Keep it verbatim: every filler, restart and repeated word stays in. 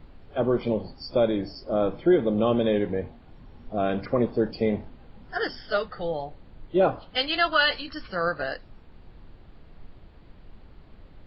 Aboriginal Studies. Uh, three of them nominated me uh, in twenty thirteen. That is so cool. Yeah. And you know what? You deserve it.